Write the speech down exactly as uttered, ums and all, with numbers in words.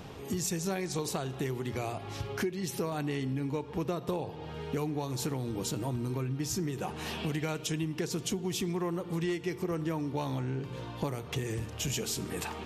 이 세상에서 살 때 우리가 그리스도 안에 있는 것보다도 영광스러운 것은 없는 걸 믿습니다. 우리가 주님께서 죽으심으로 우리에게 그런 영광을 허락해 주셨습니다.